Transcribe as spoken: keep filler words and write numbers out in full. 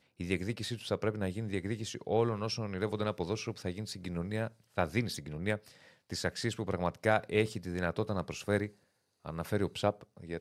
Η διεκδίκησή τους θα πρέπει να γίνει διεκδίκηση όλων όσων ονειρεύονται ένα ποδόσφαιρο που θα, γίνει στην κοινωνία, θα δίνει στην κοινωνία τις αξίες που πραγματικά έχει τη δυνατότητα να προσφέρει, αναφέρει ο Ψαπ για